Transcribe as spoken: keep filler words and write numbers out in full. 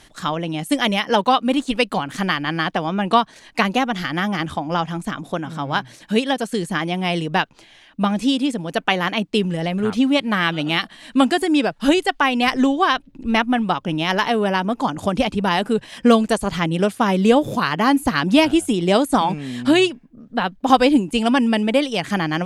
เขาอะไรเงี้ยซึ่งอันเนี้ยเราก็ไม่ได้คิดไปก่อนขนาดนั้นนะแต่ว่ามันก็การแก้ปัญหาหน้างานของเราทั้งสามคนอะค่ะว่าเฮ้ยเราจะสื่อสารยังไงหรือแบบบางที่ที่สมมติจะไปร้านไอติมหรืออะไรไม่รู้ที่เวียดนามอย่างเงี้ยมันก็จะมีแบบเฮ้ยจะไปเนี้ยรู้ว่าแมปมันบอกอย่างเงี้ยแล้วไอ้เวลาเมื่อก่อนคนที่อธิบายก็คือลงจากสถานีรถไฟเลี้ยวขวาด้านสามแยกที่สี่เลี้ยวสองเฮ้ยแบบพอไปถึงจริงแล้วมันมันไม่ได้ละเอียดขนาดนั้น